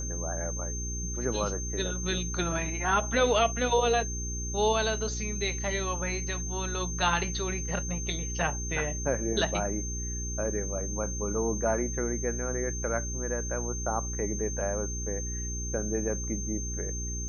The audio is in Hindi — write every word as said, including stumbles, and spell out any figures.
निभाया भाई, मुझे बहुत अच्छी बिल्कुल लगती है। बिल्कुल भाई, आपने वो आपने वो वाला वो वाला तो सीन देखा ही होगा भाई, जब वो लोग गाड़ी चोरी करने के लिए जाते हैं। अरे लाइक भाई, अरे भाई मत बोलो, वो गाड़ी चोरी करने वाले का ट्रक में रहता है, वो सांप फेंक देता है उस पे, संजय दत्त की जीप पे।